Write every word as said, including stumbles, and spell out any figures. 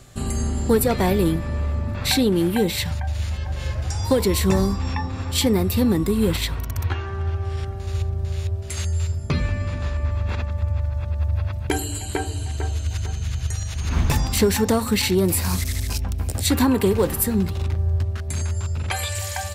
我叫白灵，是一名乐手，或者说，是南天门的乐手。手术刀和实验舱，是他们给我的赠礼。